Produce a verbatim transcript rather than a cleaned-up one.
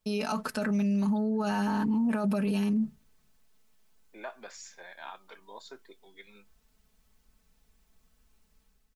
اكتر من ما هو رابر يعني. لا بس عبد الباسط وجن